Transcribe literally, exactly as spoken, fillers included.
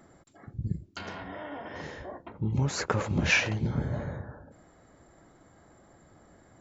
музыка в машину